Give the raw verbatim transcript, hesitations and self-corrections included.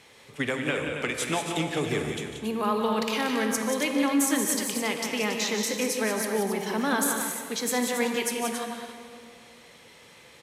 We don't know, but it's not incoherent. Meanwhile, Lord Cameron's called it nonsense to connect the action to Israel's war with Hamas, which is entering its one...